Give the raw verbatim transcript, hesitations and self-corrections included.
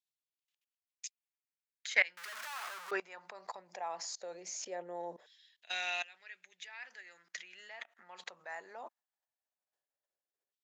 ceh in realtà ho due idee un po' in contrasto, che siano, uhm, L'amore bugiardo che è un thriller molto bello